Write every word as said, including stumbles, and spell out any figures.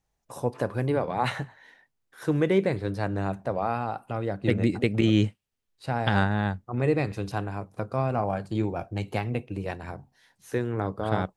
ครบแต่เพื่อนที่แบบว่าคือไม่ได้แบ่งชนชั้นนะครับแต่ว่าเราอยากอยู่เด็กในดีเด็กดีสังคมแบบใช่อ่าครับเราไม่ได้แบ่งชนชั้นนะครับแล้วก็เราอะจะอยู่แบบในแก๊งเด็กเรียนนะครับซึ่งเราก็ครับ